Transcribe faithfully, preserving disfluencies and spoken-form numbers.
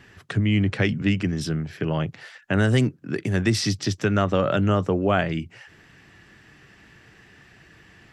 communicate veganism, if you like. And I think that, you know, this is just another another way